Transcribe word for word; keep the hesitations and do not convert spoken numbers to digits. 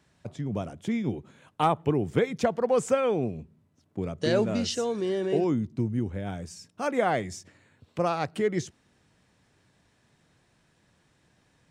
Baratinho, baratinho. Aproveite a promoção. Por apenas é o bichão mesmo, hein? oito mil reais. Aliás, para aqueles